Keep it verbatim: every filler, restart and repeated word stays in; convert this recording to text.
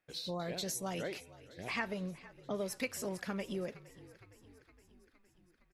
People are yeah, just like right. Yeah. having all those pixels come at you at